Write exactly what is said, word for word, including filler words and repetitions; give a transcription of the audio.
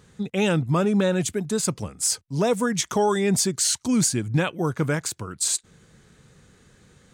and money management disciplines. Leverage Corient's exclusive network of experts